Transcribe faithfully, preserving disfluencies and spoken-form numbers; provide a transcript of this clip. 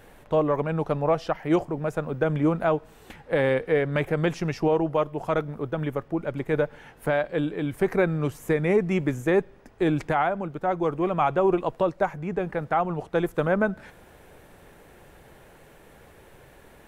طال رغم انه كان مرشح يخرج مثلا قدام ليون او ما يكملش مشواره، برضه خرج من قدام ليفربول قبل كده. فالفكره انه السنه دي بالذات التعامل بتاع جوارديولا مع دوري الابطال تحديدا كان تعامل مختلف تماما.